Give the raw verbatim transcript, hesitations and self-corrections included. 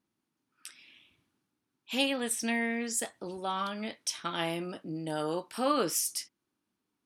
Hey listeners, long time no post.